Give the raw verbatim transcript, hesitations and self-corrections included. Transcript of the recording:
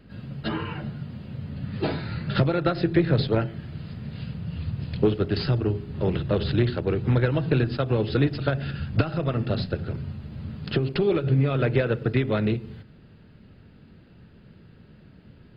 خبره داسې پیښه شوه اوس به د صبر او حوصلې خبرې کوم مګر مخکې له صبر او حوصلې څخه دا خبره هم تاسو ته کوم چې اوس ټوله دنیا لګیا ده په دې باندې